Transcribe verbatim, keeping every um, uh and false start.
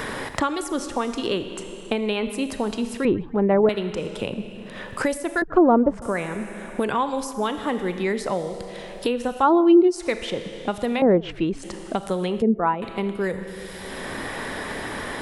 Thomas was twenty-eight and Nancy twenty-three when their wedding day came. Christopher Columbus Graham, when almost one hundred years old, gave the following description of the marriage feast of the Lincoln bride and groom.